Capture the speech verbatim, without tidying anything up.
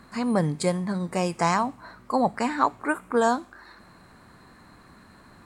thấy mình trên thân cây táo có một cái hốc rất lớn.